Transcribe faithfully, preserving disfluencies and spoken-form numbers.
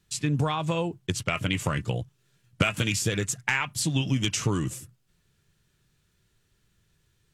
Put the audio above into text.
in Bravo, it's Bethany Frankel. Bethany said it's absolutely the truth.